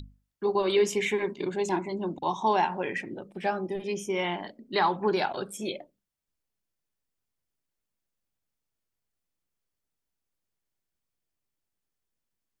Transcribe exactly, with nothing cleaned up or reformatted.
如果尤其是比如说想申请博后呀或者什么的，不知道你对这些了不了解？